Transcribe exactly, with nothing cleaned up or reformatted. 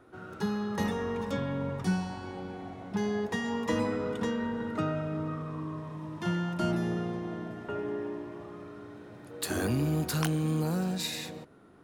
Dün tanış